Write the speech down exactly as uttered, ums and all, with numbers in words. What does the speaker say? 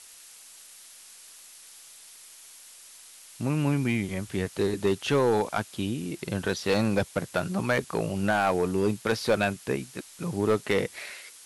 Muy, muy, muy bien, fíjate. De hecho, aquí en recién despertándome con una boluda impresionante y te lo juro que